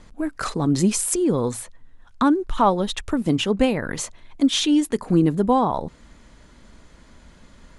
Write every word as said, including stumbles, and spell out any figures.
We're clumsy seals, unpolished provincial bears, and she's the queen of the ball.